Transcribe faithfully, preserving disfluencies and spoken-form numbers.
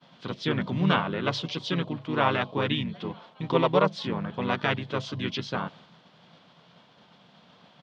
Frazione comunale l'Associazione Culturale Acquarinto, in collaborazione con la Caritas Diocesana.